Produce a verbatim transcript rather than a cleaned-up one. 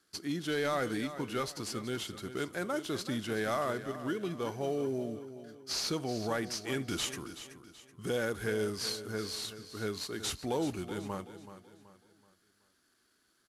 E J I, the Equal Justice Initiative, and, and not just E J I, but really the whole civil rights industry that has has has exploded in my